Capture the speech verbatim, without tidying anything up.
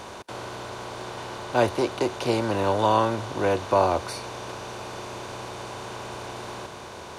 I think it came in a long red box.